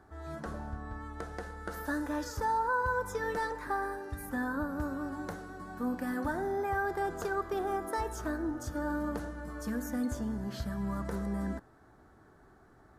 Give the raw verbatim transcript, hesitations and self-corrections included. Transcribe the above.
放开手就让它走，不该挽留的就别再强求，就算今生我不能